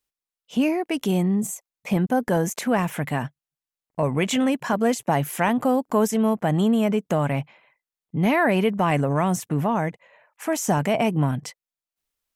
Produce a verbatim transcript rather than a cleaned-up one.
Here begins Pimpa Goes to Africa, originally published by Franco Cosimo Panini Editore, narrated by Laurence Bouvard for Saga Egmont.